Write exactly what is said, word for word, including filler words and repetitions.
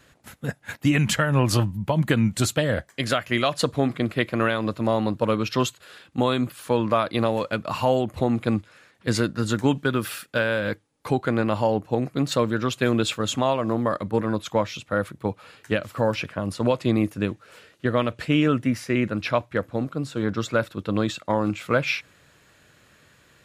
the internals of pumpkin to spare. Exactly, lots of pumpkin kicking around at the moment, but I was just mindful that, you know, a, a whole pumpkin is a, there's a good bit of uh, cooking in a whole pumpkin. So if you're just doing this for a smaller number, a butternut squash is perfect. But yeah, of course you can. So what do you need to do? You're going to peel, deseed and chop your pumpkin, so you're just left with the nice orange flesh.